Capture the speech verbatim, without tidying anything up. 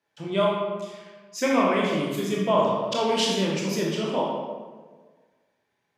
诚邀，香港媒体最新报道赵薇事件出现之后，